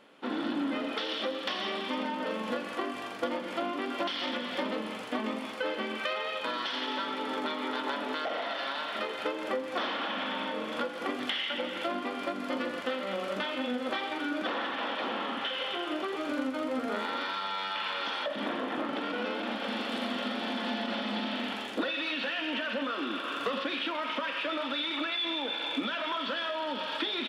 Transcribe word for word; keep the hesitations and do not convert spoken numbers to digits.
Ladies and gentlemen, the feature attraction of the evening, Mademoiselle Peach.